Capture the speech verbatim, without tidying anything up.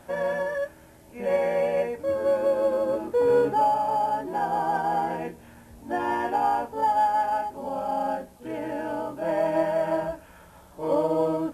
Yea, through, through the night, that our flag was still there. Oh,